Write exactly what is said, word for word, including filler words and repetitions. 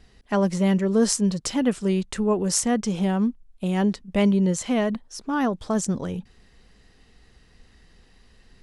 Alexander listened attentively to what was said to him and, bending his head, smiled pleasantly.